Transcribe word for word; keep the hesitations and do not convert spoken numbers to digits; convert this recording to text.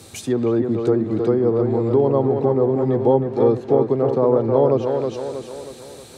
Pështjellë dhe i kujtoj, i kujtoj edhe mundona më konë edhe unë një bomë të spokën është edhe nënës.